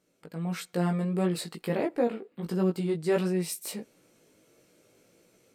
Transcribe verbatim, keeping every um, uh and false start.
Потому что Минбель все-таки рэпер. Вот эта вот ее дерзость